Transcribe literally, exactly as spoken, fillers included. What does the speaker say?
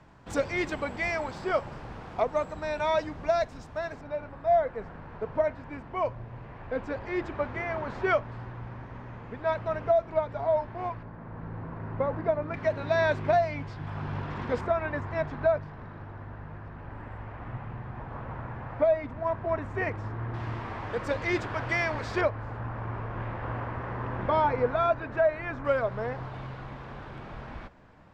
So Egypt began with ships. I recommend all you blacks, Hispanics, and Native Americans to purchase this book. Until Egypt began with ships. We're not going to go throughout the whole book, but we're going to look at the last page concerning this introduction. Page one forty-six. Until Egypt began with ships. By Elijah J. Israel, man.